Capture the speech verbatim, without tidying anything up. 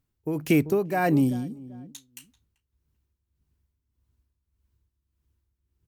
Òkè tó ga nìyí.